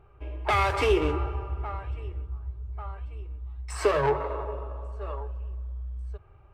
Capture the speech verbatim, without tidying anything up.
Our team. So.